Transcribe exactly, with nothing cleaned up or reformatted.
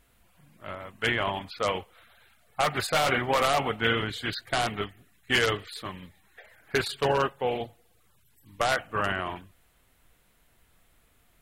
uh, be on. So I've decided what I would do is just kind of give some historical background